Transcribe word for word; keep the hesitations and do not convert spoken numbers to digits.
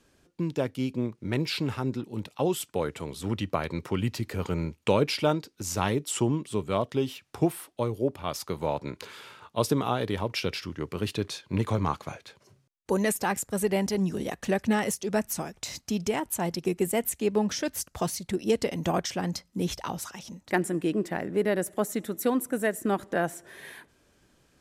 dagegen Menschenhandel und Ausbeutung, so die beiden Politikerinnen. Deutschland sei zum, so wörtlich, Puff Europas geworden. Aus dem A R D-Hauptstadtstudio berichtet Nicole Markwald. Bundestagspräsidentin Julia Klöckner ist überzeugt, die derzeitige Gesetzgebung schützt Prostituierte in Deutschland nicht ausreichend. Ganz im Gegenteil, weder das Prostitutionsgesetz noch das